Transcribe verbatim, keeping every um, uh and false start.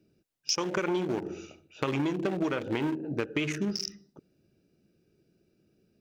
Són carnívors: s'alimenten voraçment de peixos.